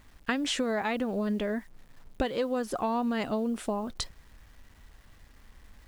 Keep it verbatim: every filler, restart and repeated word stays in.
I'm sure I don't wonder, but it was all my own fault.